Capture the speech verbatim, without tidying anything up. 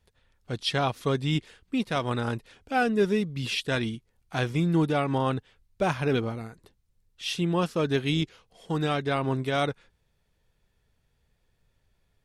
و چه افرادی می توانند به اندازه بیشتری از این نوع درمان بهره ببرند. شیما صادقی، هنر درمانگر،